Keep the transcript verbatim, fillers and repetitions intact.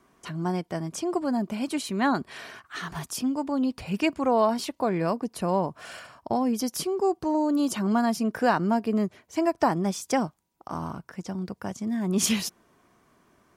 장만했다는 친구분한테 해주시면 아마 친구분이 되게 부러워하실걸요. 그쵸? 어, 이제 친구분이 장만하신 그 안마기는 생각도 안 나시죠? 어, 그 정도까지는 아니실 수